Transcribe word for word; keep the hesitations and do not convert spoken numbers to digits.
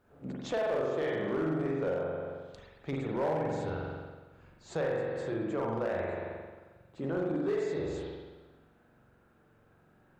The cello sharing room with uh, Peter Robinson said to John Legg, "Do you know who this is?"